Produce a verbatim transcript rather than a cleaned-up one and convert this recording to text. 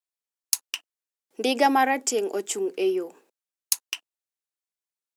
Ndiga marateng' ochung' e yo